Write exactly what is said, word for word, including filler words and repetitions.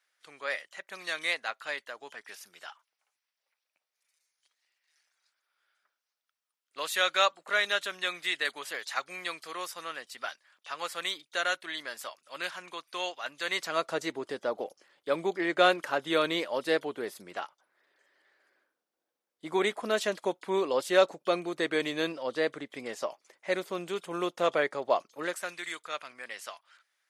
통과해 태평양에 낙하했다고 밝혔습니다. 러시아가 우크라이나 점령지 네 곳을 자국 영토로 선언했지만 방어선이 잇따라 뚫리면서 어느 한 곳도 완전히 장악하지 못했다고 영국 일간 가디언이 어제 보도했습니다. 이고리 코나셴코프 러시아 국방부 대변인은 어제 브리핑에서 헤르손주 졸로타 발카와 올렉산드리우카 방면에서